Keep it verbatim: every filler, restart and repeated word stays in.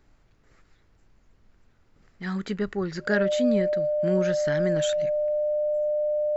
а у тебя пользы короче нету мы уже сами нашли